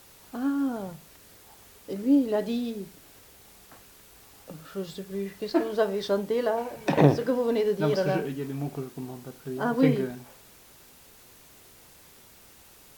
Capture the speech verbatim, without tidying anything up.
Ah, et oui, il a dit, je ne sais plus, qu'est-ce que vous avez chanté là? Ce que vous venez de dire non, là. Il y a des mots que je ne comprends pas très bien. Ah oui. Que...